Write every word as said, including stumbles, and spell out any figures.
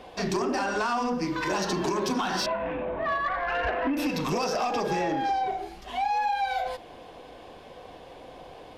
Don't allow the grass to grow too much. If it grows out of hand,